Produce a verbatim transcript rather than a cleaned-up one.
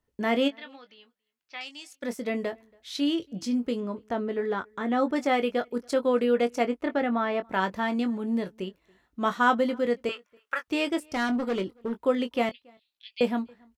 നരേന്ദ്രമോദിയും Chinese president Xi ജിൻപിങ്ങും തമ്മിലുള്ള അനൗപചാരിക ഉച്ചകോടിയുടെ ചരിത്രപരമായ പ്രാധാന്യം മുൻനിർത്തി മഹാബലിപുരത്തെ പ്രത്യേക സ്റ്റാമ്പുകളിൽ ഉൾക്കൊള്ളിക്കാനും അദ്ദേഹം